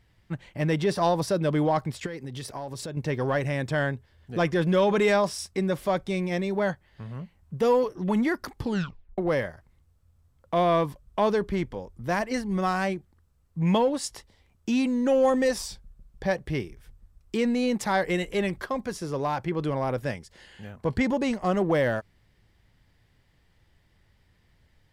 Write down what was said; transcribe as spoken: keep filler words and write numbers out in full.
and they just all of a sudden they'll be walking straight and they just all of a sudden take a right hand turn, yeah. like there's nobody else in the fucking anywhere. Mm-hmm. Though when you're completely aware of other people, that is my most enormous pet peeve in the entire. And it, it encompasses a lot. People doing a lot of things, yeah. but people being unaware.